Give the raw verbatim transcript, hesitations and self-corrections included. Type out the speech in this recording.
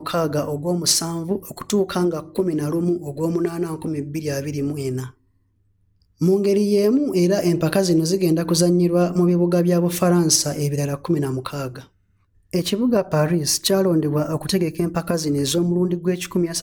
mukaaga ogw'omusanvu okutuuka nga kkumi na lumu ogw'omunaana nkumi bbiri abiri mu ena. Mu ngeri y'emu era empaka zino zigenda kuzannyirwa mu bibuga bya Bufalansa ebirala kkumi na mukaaga. Ekibuga Paris kyalondebwa okutegeka empaka zino ez'omulundi gw'ekikumi